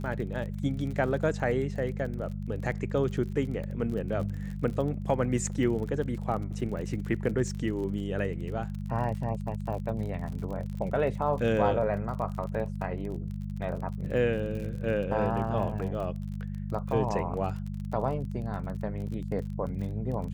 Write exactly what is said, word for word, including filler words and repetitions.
มาถึงอ่ะยิงยิงกันแล้วก็ใช้ใช้กันแบบเหมือน tactical shooting อ่ะมันเหมือนแบบมันต้องพอมันมีสกิลมันก็จะมีความชิงไหวชิงพริบกันด้วยสกิลมีอะไรอย่างงี้ป่ะใช่ใช่ใช่ใช่ก็มีอย่างนั้นด้วยผมก็เลยชอบ Valorant มากกว่า Counter Strike อยู่ในระดับนี้เออเออเออนึกออกนึกออกแล้วก็เจ๋งว่ะแต่ว่าจริงๆอ่ะมันจะมีอีกเหตุผลนึงที่ผม